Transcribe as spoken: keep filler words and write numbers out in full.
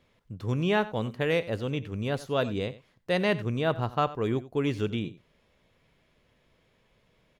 ধুনীয়া কণ্ঠেৰে এজনী ধুনীয়া ছোৱালীয়ে তেনে ধুনীয়া ভাষা প্ৰয়োগ কৰি যদি